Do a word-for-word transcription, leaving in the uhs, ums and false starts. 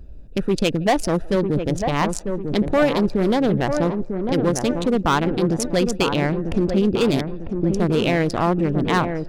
If we take a vessel filled with this gas and pour it into another vessel, it will sink to the bottom and displace the air contained in it until the air is all driven out.